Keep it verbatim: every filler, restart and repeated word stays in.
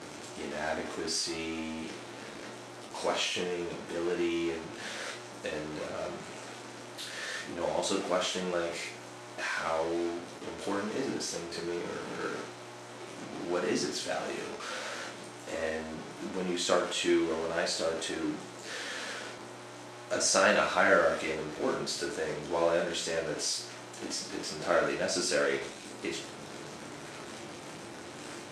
inadequacy, questioning ability, and and um, you know, also questioning like, how important is this thing to me, or, or what is its value? And when you start to, or when I start to assign a hierarchy of importance to things, while I understand that's it's it's entirely necessary, it's